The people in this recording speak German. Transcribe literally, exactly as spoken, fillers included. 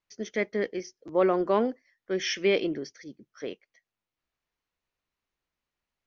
Küstenstädte ist Wollongong durch Schwerindustrie geprägt.